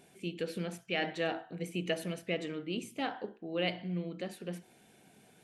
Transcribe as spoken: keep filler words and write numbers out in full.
Vestito su una spiaggia, vestita su una spiaggia nudista oppure nuda sulla spiaggia?